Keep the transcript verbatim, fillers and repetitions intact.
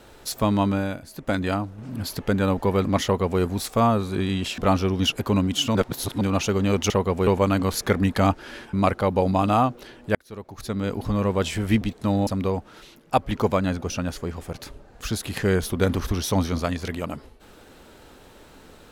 Mamy stypendia, stypendia naukowe marszałka województwa, jeśli branżę również ekonomiczną, naszego nieodżałka wojewowanego skarbnika Marka Baumana. Jak co roku chcemy uhonorować wybitną sam do aplikowania i zgłaszania swoich ofert wszystkich studentów, którzy są związani z regionem.